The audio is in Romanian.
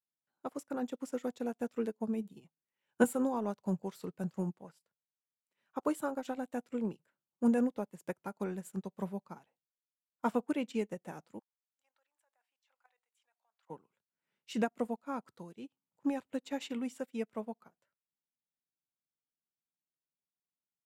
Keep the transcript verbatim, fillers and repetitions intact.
A fost când a început să joace la teatrul de comedie, însă nu a luat concursul pentru un post. Apoi s-a angajat la teatrul mic, unde nu toate spectacolele sunt o provocare. A făcut regie de teatru din dorința de a fi cel care deține controlul și de a provoca actorii cum i-ar plăcea și lui să fie provocat.